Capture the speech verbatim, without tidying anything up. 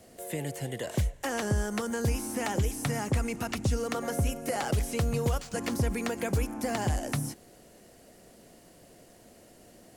Finna turn it up. Uh, Mona Lisa, Lisa, got me papi chulo mamacita, mixing you up like I'm serving margaritas.